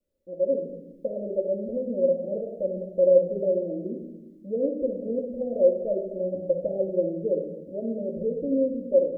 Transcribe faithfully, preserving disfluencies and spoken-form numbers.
ಅವರು ಸಾವಿರದ ಒಂಬೈನೂರ ಅರವತ್ತೊಂಬತ್ತರ ಜುಲೈನಲ್ಲಿ ಎಂಟು ಗೂರ್ಖಾ ರೈಫಲ್ಸ್ನ ಬಟಾಲಿಯನ್ಗೆ ಒಮ್ಮೆ ಭೇಟಿ ನೀಡಿದ್ದರು.